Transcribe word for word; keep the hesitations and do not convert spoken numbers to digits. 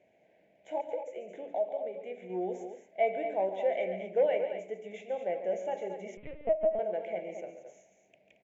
Topics include automotive rules, agriculture, and legal and institutional matters such as dispute settlement mechanisms.